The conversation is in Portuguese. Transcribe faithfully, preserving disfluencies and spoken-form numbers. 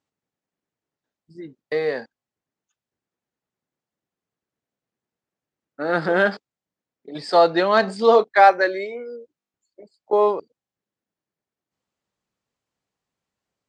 É. Aham. Ele só deu uma deslocada ali e ficou